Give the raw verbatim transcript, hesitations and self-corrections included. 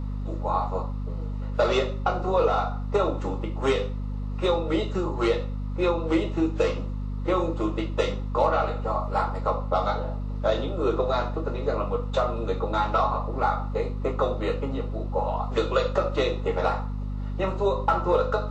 cũng quá rồi. Tại vì ăn thua là cái ông chủ tịch huyện, cái ông bí thư huyện, cái ông bí thư tỉnh, cái ông chủ tịch tỉnh có ra lệnh cho làm hay không, phải không ạ? À, những người công an, chúng ta nghĩ rằng là một trăm người công an đó họ cũng làm cái cái công việc, cái nhiệm vụ của họ, được lệnh cấp trên thì phải làm. Nhưng thua ăn thua là cấp